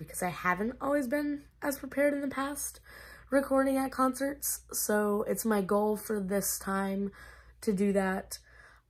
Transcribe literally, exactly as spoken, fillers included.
because I haven't always been as prepared in the past recording at concerts. So it's my goal for this time to do that.